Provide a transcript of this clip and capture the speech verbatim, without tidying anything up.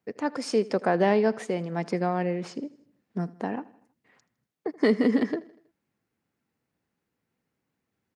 タクシーとか大学生に間違われるし、乗ったら。